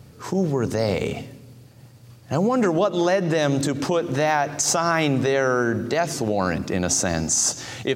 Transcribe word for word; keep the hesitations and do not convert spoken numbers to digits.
Who were they? I wonder what led them to put that, sign their death warrant, in a sense. If